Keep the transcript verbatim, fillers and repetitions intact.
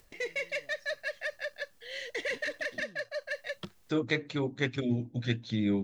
Então o que é que eu, o que é que eu, o que é que eu